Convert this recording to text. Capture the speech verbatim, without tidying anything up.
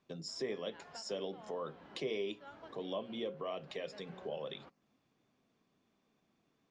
and Salek settled for K, Columbia Broadcasting Quality.